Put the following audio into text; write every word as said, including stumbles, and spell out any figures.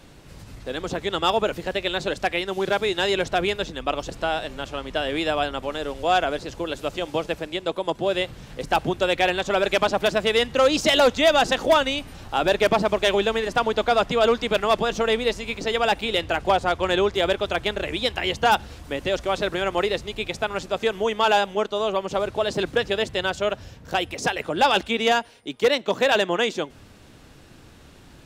Tenemos aquí un amago, pero fíjate que el Nashor está cayendo muy rápido y nadie lo está viendo. Sin embargo, se está el Nashor a mitad de vida. Van a poner un War, a ver si escubre la situación. Boss defendiendo como puede. Está a punto de caer el Nashor, a ver qué pasa. Flash hacia adentro y se los lleva Sejuani. A ver qué pasa porque el Wildomir está muy tocado. Activa el ulti, pero no va a poder sobrevivir. Sneaky que se lleva la kill. Entra Quasha con el ulti, a ver contra quién revienta. Ahí está Meteos, que va a ser el primero a morir. Sneaky que está en una situación muy mala. Han muerto dos. Vamos a ver cuál es el precio de este Nashor. Jai que sale con la Valkyria y quieren coger a Lemonation.